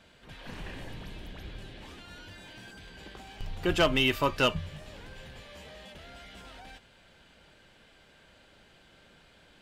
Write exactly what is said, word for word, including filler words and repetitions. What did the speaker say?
Good job, me. You fucked up.